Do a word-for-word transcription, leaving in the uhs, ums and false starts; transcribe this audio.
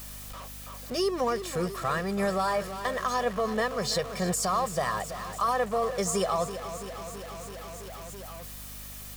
Need more true crime in your life? An Audible membership can solve that. Audible is the ultimate.